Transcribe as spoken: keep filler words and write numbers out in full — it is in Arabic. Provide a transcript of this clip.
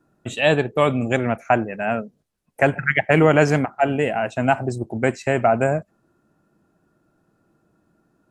مش قادر تقعد من غير ما تحلي. يعني انا اكلت حاجه حلوه لازم احلي عشان احبس بكوبايه شاي بعدها.